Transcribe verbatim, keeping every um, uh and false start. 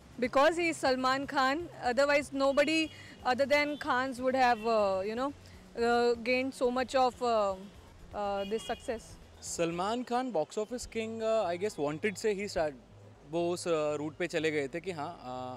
Because he is Salman Khan, otherwise nobody other than Khans would have, uh, you know, uh, gained so much of uh, uh, this success. Salman Khan, box office king, uh, I guess wanted से ही start वो उस root पे चले गए थे कि हाँ